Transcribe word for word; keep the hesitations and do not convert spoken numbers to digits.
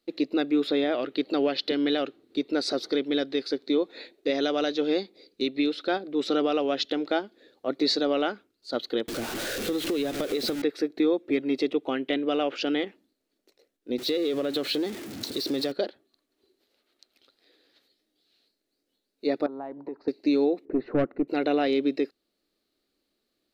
कितना व्यूज़ आया और कितना वॉच टाइम मिला और कितना सब्सक्राइब मिला देख सकती हो। पहला वाला जो है ये व्यूज़ का, दूसरा वाला वॉच टाइम का और तीसरा वाला सब्सक्राइब का। तो दोस्तों यहाँ पर ये सब देख सकती हो। फिर नीचे जो कंटेंट वाला ऑप्शन है, नीचे ये वाला जो ऑप्शन है, इसमें जाकर यहाँ पर लाइव देख सकती हो। फिर शॉर्ट कितना डाला ये भी देख